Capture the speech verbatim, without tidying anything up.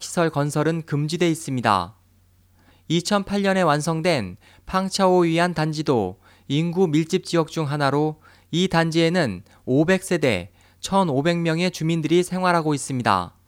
시설 건설은 금지돼 있습니다. 이천팔 년에 완성된 팡차오 위안 단지도 인구 밀집 지역 중 하나로 이 단지에는 오백 세대, 천오백 명의 주민들이 생활하고 있습니다.